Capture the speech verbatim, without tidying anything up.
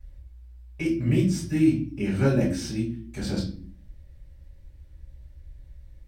Et méditer et relaxer, que ce